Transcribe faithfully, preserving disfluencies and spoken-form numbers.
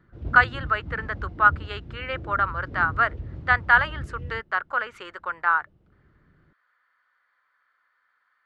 கையில் வைத்திருந்த துப்பாக்கியை கீழே போட மறுத்த அவர் தன் தலையில் சுட்டு தற்கொலை செய்து கொண்டார்.